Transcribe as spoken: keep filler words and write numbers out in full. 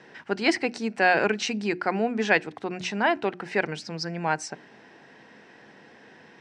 Вот есть какие-то рычаги, кому бежать, вот кто начинает только фермерством заниматься?